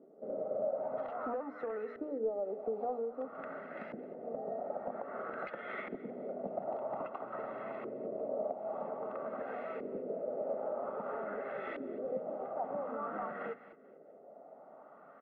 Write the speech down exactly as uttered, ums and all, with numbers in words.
Même sur le ski, genre avec les jambes et tout.